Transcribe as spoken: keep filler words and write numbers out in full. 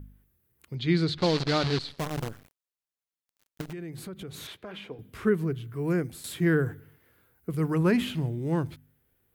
When Jesus calls God his Father, we're getting such a special, privileged glimpse here of the relational warmth